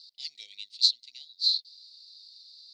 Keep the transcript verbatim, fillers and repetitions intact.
I'm going in for something else.